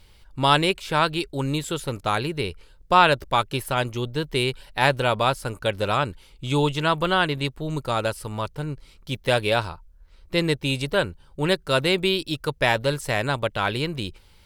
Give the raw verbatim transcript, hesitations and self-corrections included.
मानेक शॉ गी उन्नी सौ संताली दे भारत-पाकिस्तान जुद्ध ते हैदराबाद संकट दुरान योजना बनाने दी भूमिका दा समर्थन कीता गेआ हा ते नतीजतन, उ'नें कदें बी इक पैदल सैना बटालियन दी